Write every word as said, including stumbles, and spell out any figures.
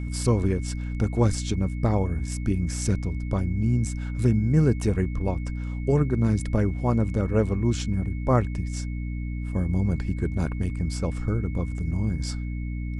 Soviets, the question of power is being settled by means of a military plot organized by one of the revolutionary parties. For a moment he could not make himself heard above the noise.